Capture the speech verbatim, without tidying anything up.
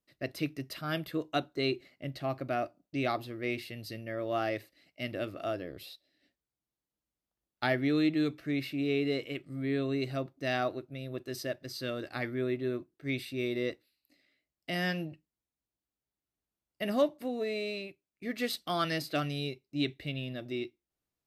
that take the time to update and talk about the observations in their life and of others. I really do appreciate it. It really helped out with me with this episode. I really do appreciate it. And and hopefully you're just honest on the, the opinion of the